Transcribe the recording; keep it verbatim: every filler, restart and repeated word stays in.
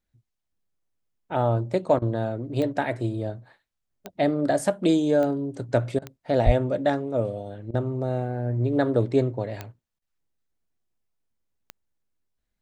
Ờ, thế còn ờ, hiện tại thì ờ, em đã sắp đi ờ, thực tập chưa? Hay là em vẫn đang ở năm ờ, những năm đầu tiên của đại học?